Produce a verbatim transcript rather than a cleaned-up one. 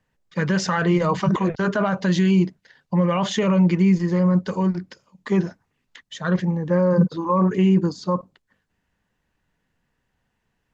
فداس عليه او فاكره ده تبع التشغيل. هو ما بيعرفش يقرا انجليزي زي ما انت قلت او كده، مش عارف ان ده زرار ايه بالظبط.